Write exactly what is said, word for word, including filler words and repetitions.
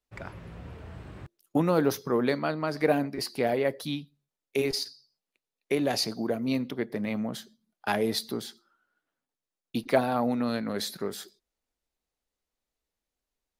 Uno de los problemas más grandes que hay aquí es el aseguramiento que tenemos a estos y cada uno de nuestros